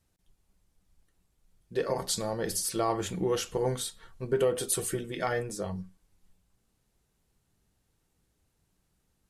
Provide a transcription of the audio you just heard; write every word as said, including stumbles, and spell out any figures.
Der Ortsname ist slawischen Ursprungs und bedeutet so viel wie einsam.